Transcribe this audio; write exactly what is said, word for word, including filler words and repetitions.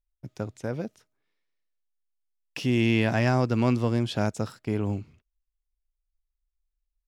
יותר צוות, כי היה עוד המון דברים שהיה צריך כאילו